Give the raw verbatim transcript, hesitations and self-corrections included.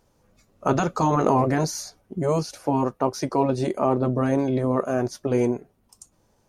Other common organs used for toxicology are the brain, liver, and spleen.